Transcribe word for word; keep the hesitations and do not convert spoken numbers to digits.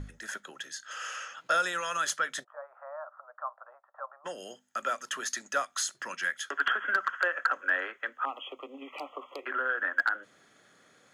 in difficulties. Earlier on, I spoke to Jay Hare from the company to tell me more about the Twisting Ducks project. Well, the Twisting Ducks Theatre Company, in partnership with Newcastle City Learning and